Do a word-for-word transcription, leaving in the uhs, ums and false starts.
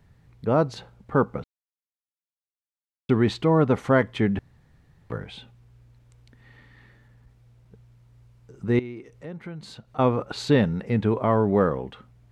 God's purpose to restore the fractured universe. The entrance of sin into our world